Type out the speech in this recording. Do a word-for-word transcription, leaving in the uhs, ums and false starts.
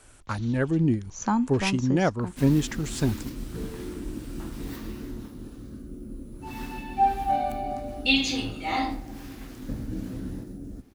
I never knew, San for Francisco. She never finished her sentence. 일 층입니다.